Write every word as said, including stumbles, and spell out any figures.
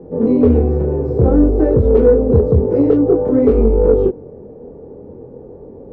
Sunset strip lets you in for free.